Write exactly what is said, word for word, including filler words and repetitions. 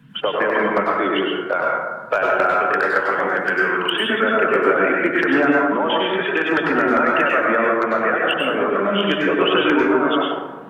στα οποία πραγματοποιεί τα ελληνικά καθόλου περίοδο του ΣΥΡΙΖΑ και βέβαια υπήρξε μια γνώση σε σχέση με την ανάγκη αναδιάλογου να διάρκεια των οργανώσεων, γιατί όντως σε λίγο